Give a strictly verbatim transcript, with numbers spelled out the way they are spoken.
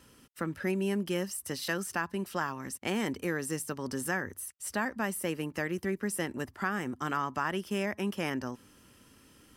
From premium gifts to show-stopping flowers and irresistible desserts, start by saving thirty-three percent with Prime on all body care and candle.